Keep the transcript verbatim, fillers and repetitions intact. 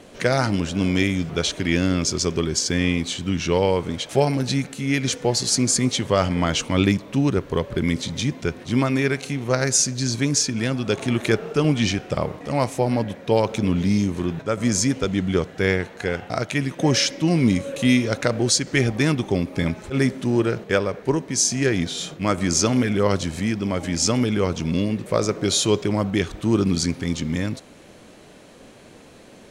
Ficarmos no meio das crianças, adolescentes, dos jovens, forma de que eles possam se incentivar mais com a leitura propriamente dita, de maneira que vai se desvencilhando daquilo que é tão digital. Então a forma do toque no livro, da visita à biblioteca, aquele costume que acabou se perdendo com o tempo. A leitura, ela propicia isso, uma visão melhor de vida, uma visão melhor de mundo, faz a pessoa ter uma abertura nos entendimentos.